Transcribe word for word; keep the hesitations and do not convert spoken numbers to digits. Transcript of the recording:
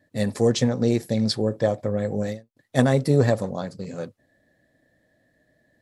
And fortunately, things worked out the right way. And I do have a livelihood.